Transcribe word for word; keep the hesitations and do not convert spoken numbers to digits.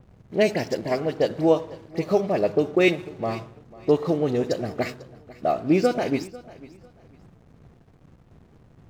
Ngay cả trận thắng và trận thua thì không phải là tôi quên mà tôi không có nhớ trận nào cả. Đó, lý do tại vì